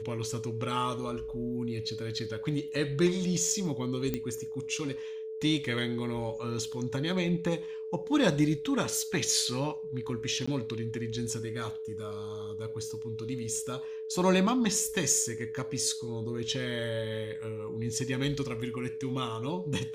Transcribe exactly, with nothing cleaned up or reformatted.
poi allo stato brado alcuni, eccetera eccetera. Quindi è bellissimo quando vedi questi cuccioli che vengono uh, spontaneamente, oppure addirittura spesso mi colpisce molto l'intelligenza dei gatti da, da questo punto di vista, sono le mamme stesse che capiscono dove c'è uh, un insediamento tra virgolette umano,